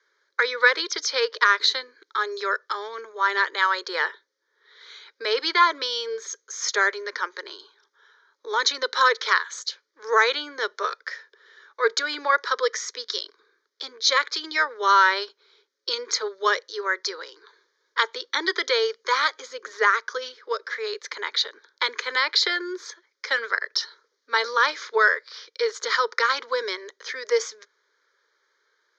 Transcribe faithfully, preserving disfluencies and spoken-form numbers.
Are you ready to take action on your own why not now idea? Maybe that means starting the company, launching the podcast, writing the book, or doing more public speaking, injecting your why into what you are doing. At the end of the day, that is exactly what creates connection. And connections convert. My life work is to help guide women through this